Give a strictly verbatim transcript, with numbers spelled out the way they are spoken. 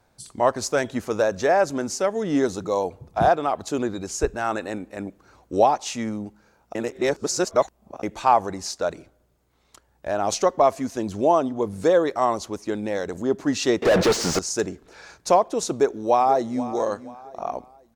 Marcus, thank you for that. Jasmine, several years ago, I had an opportunity to sit down and, and, and watch you in a poverty study. And I was struck by a few things. One, you were very honest with your narrative. We appreciate that just as a city. Talk to us a bit why you were uh,